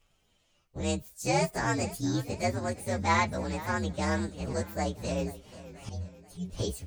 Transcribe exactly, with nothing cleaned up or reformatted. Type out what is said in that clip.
When it's just on the teeth, it doesn't look so bad, but when it's on the gum, it looks like there's toothpaste